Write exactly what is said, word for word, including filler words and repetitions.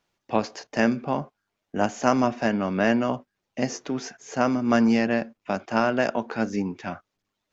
Post tempo la sama fenomeno estus sammaniere fatale okazinta.